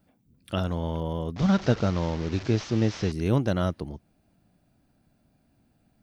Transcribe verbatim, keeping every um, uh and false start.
あの、どなたかのリクエストメッセージで読んだなと思っ